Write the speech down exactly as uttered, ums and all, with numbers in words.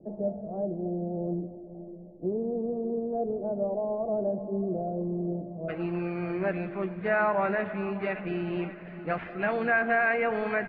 تفعلون إن الأبرار لفي نعيم وإن الفجار لفي جحيم يصلونها يوم